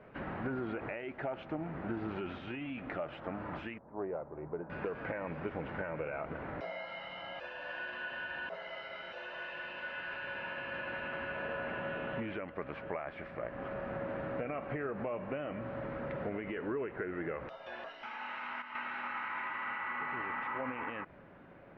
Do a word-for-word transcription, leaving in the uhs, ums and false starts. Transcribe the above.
This is an A custom. This is a Z custom. Z three, I believe, but it's, they're pound. This one's pounded out. Use them for the splash effect. Then up here above them, when we get really crazy, we go. This is a twenty inch